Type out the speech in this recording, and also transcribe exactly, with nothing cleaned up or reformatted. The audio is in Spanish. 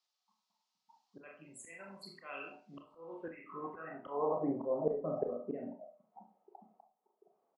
La quincena musical no solo se disfruta en todos los rincones de San Sebastián.